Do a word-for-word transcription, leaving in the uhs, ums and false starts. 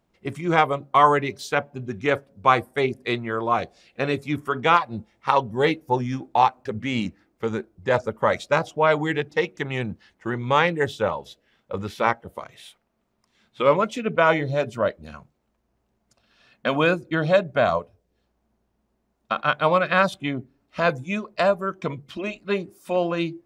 if you haven't already accepted the gift by faith in your life, and if you've forgotten how grateful you ought to be for the death of Christ. That's why we're to take communion, to remind ourselves of the sacrifice. So I want you to bow your heads right now. And with your head bowed, I, I want to ask you, have you ever completely, fully